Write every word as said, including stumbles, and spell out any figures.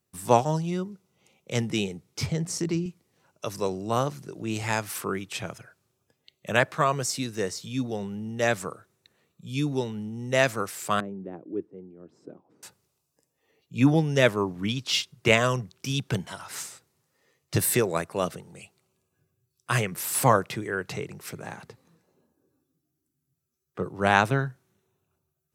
volume and the intensity of the love that we have for each other. And I promise you this, you will never, you will never find that within yourself. You will never reach down deep enough to feel like loving me. I am far too irritating for that. But rather,